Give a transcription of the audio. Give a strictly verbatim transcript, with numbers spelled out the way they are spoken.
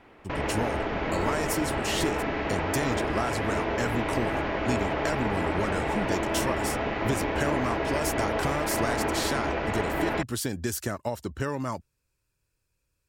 Patrol. Alliances will shift, and danger lies around every corner, leaving everyone to wonder who they can trust. Visit Paramount Plus dot com slash The Shot and get a fifty percent discount off the Paramount